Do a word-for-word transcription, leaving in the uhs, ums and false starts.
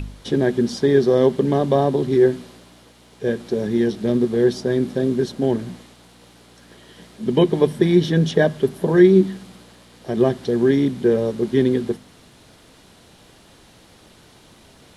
And I can see as I open my Bible here that uh, he has done the very same thing this morning. The book of Ephesians chapter three, I'd like to read uh, beginning at the